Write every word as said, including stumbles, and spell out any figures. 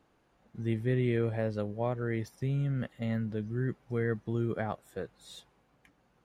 The video has a watery theme and the group wear blue outfits.